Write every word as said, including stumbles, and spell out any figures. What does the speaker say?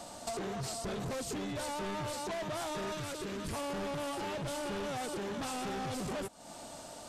خوشیان بود تا ابد من